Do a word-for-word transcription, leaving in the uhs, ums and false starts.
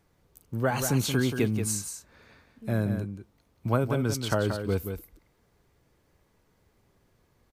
Rasen Shurikens, and one of them is charged with